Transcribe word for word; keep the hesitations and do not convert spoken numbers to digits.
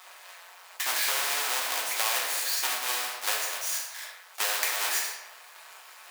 to show you one of life simple lessons.